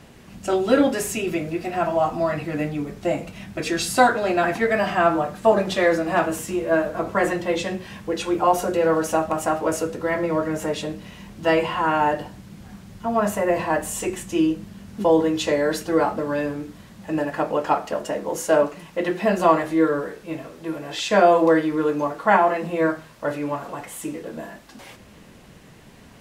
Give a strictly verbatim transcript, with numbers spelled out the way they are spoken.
It's a little deceiving. You can have a lot more in here than you would think, but you're certainly not, if you're going to have like folding chairs and have a, a, a presentation, which we also did over South by Southwest with the Grammy organization, they had, I want to say they had sixty folding chairs throughout the room and then a couple of cocktail tables. So it depends on if you're, you know, doing a show where you really want a crowd in here or if you want it like a seated event.